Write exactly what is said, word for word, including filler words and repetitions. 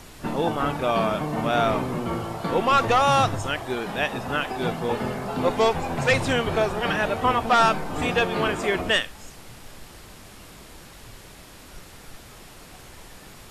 Oh my God. Wow. Oh my God. That's not good. That is not good, folks. But folks, stay tuned because we're going to have the Final Five. C W one is here next.